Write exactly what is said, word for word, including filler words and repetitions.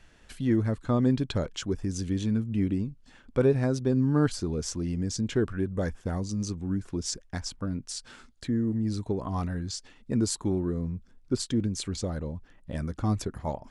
Few have come into touch with his vision of beauty, but it has been mercilessly misinterpreted by thousands of ruthless aspirants to musical honors in the schoolroom, the students' recital, and the concert hall.